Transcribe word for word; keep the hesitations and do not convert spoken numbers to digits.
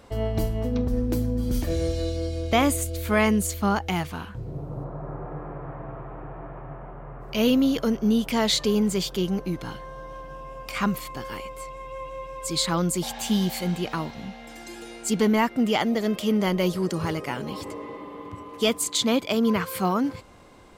Best Friends Forever. Amy und Nika stehen sich gegenüber, kampfbereit. Sie schauen sich tief in die Augen. Sie bemerken die anderen Kinder in der Judohalle gar nicht. Jetzt schnellt Amy nach vorn